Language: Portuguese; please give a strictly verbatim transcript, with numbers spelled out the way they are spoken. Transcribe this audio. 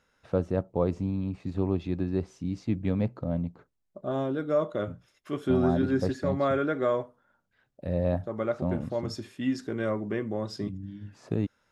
fazer a pós em fisiologia do exercício e biomecânica. Ah, legal, cara. Pô, São fisiologia do áreas exercício é uma bastante. área legal. É, Trabalhar com são, são performance física, né? Algo bem bom, assim. isso aí.